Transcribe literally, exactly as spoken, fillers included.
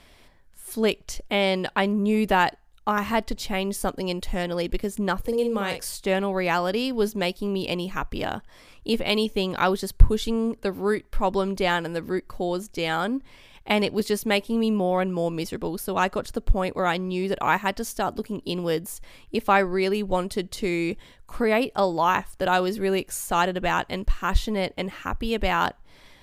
flicked, and I knew that I had to change something internally because nothing in my external reality was making me any happier. If anything, I was just pushing the root problem down and the root cause down, and it was just making me more and more miserable. So I got to the point where I knew that I had to start looking inwards if I really wanted to create a life that I was really excited about and passionate and happy about.